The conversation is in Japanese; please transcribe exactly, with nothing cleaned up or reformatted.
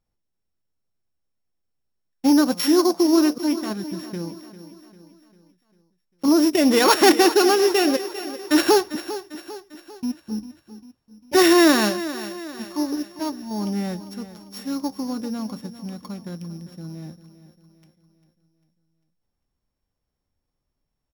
え、なんか中国語で書いてあるんですよ。その時点でやばい、その時点で。うんうん。ええ。こういったもうね、ちょっと中国語でなんか説明書いてあるんですよね。